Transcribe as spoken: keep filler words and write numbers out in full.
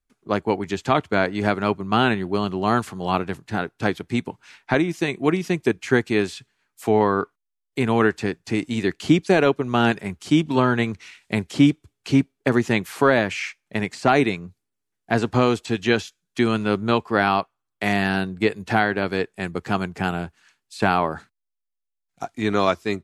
like what we just talked about, you have an open mind and you're willing to learn from a lot of different types of people. How do you think, what do you think the trick is for, in order to to either keep that open mind and keep learning and keep keep everything fresh and exciting, as opposed to just doing the milk route and getting tired of it and becoming kind of sour? You know, I think